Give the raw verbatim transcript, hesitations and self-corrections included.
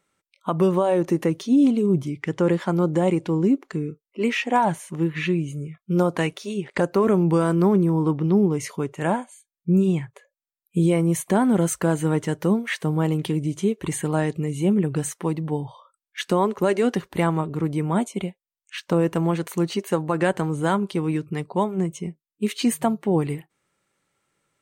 А бывают и такие люди, которых оно дарит улыбкою лишь раз в их жизни, но таких, которым бы оно не улыбнулось хоть раз, нет. Я не стану рассказывать о том, что маленьких детей присылает на землю Господь Бог, что Он кладет их прямо к груди матери, что это может случиться в богатом замке, в уютной комнате и в чистом поле.